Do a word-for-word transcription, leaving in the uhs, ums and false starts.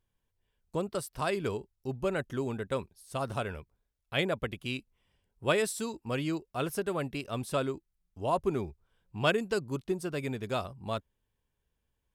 కొంత స్థాయిలో ఉబ్బనట్లు ఉండటం సాధారణం, అయినప్పటికీ, వయస్సు మరియు అలసట వంటి అంశాలు వాపును మరింత గుర్తించదగినదిగా మార్చగలవు.